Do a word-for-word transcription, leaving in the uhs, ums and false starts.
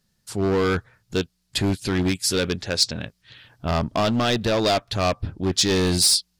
for the two, three weeks that I've been testing it. Um, on my Dell laptop, which is